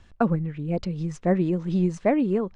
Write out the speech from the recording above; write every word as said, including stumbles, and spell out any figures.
Oh, Henrietta, he is very ill, he is very ill.